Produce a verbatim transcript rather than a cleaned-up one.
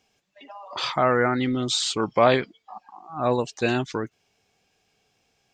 Hieronymus survived all of them for